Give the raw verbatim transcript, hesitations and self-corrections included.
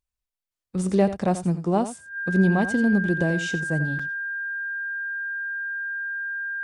Взгляд красных глаз, внимательно наблюдающих за ней.